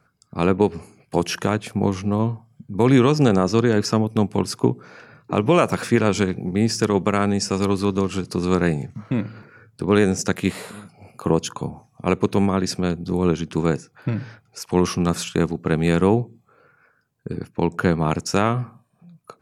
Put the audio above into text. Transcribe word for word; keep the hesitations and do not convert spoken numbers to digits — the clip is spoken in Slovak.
alebo počkať možno. Boli rôzne názory aj v samotnom Poľsku, ale bola tá chvíľa, že minister obrany sa rozhodol, že to zverejní. Hm. To bol jeden z takých kročkov. Ale potom mali sme dôležitú vec. Hm. Spoločnú návštevu premiérov v polke marca,